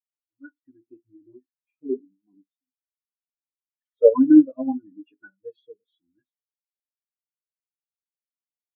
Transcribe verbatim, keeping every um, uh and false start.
And that's going to give me a nice clean mountain. So I know that I want an image about this sort of size.